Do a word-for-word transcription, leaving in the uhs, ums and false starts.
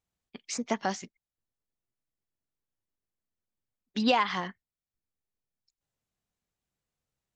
Sí, está fácil. Viaja.